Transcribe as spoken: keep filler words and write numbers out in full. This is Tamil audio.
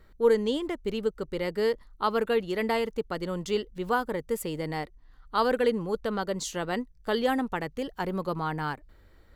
ஒரு நீண்ட பிரிவுக்குப் பிறகு, அவர்கள் இரண்டாயிரத்து பதினொன்றில் விவாகரத்து செய்தனர், அவர்களின் மூத்த மகன் ஷ்ரவன் கல்யாணம் படத்தில் அறிமுகமானார்.